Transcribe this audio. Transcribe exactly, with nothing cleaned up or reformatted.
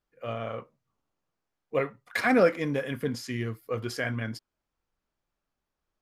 uh, like kind of like in the infancy of of the Sandman's